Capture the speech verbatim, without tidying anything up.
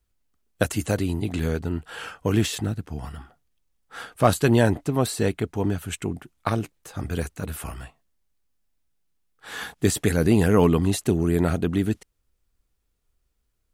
Jag tittade in i glöden och lyssnade på honom, fastän jag inte var säker på om jag förstod allt han berättade för mig. Det spelade ingen roll om historierna hade blivit